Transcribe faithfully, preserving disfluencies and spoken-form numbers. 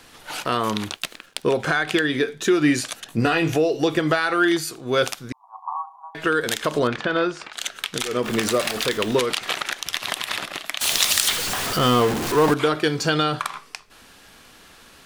um, little pack here. You get two of these nine volt looking batteries with the power connector and a couple antennas. I'm going to go and open these up and we'll take a look. Uh, rubber duck antenna.